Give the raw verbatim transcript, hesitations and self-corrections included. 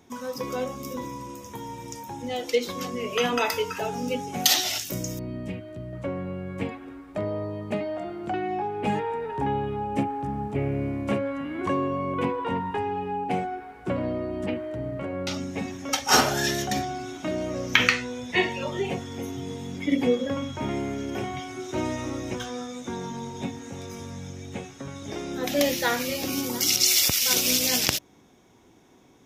भाजी काढून घेऊ. या डिशमध्ये या वाटीत काढून घेते. आता कांदे